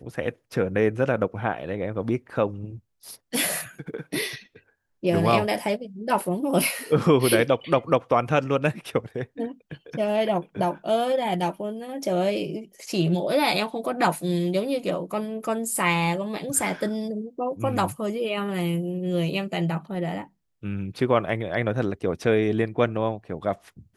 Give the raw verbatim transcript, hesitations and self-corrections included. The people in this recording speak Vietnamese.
cũng sẽ trở nên rất là độc hại đấy, các em có biết không? Giờ Đúng này em không? đã thấy mình cũng đọc lắm rồi. Ừ, đấy, độc độc độc toàn thân luôn đấy, kiểu thế. Trời ơi, đọc đọc ơi là đọc luôn á, trời ơi, chỉ mỗi là em không có đọc ừ, giống như kiểu con con xà con mãng xà tinh có có đọc Ừ. thôi, chứ em là người em toàn đọc thôi đã. Ừ, chứ còn anh anh nói thật là kiểu chơi Liên Quân đúng không, kiểu gặp